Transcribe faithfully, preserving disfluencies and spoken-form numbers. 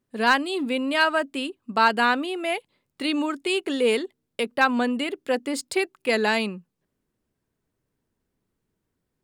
रानी विनयावती बादामीमे त्रिमूर्तिक लेल एकटा मन्दिर प्रतिष्ठित कयलनि।